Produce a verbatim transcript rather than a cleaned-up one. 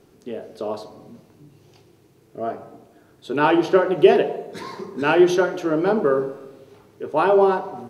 Yeah, it's awesome. All right. So now you're starting to get it. Now you're starting to remember, if I want